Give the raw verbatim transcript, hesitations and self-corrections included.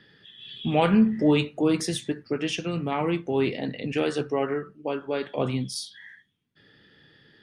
Modern poi coexists with traditional Maori poi and enjoys a broader worldwide audience.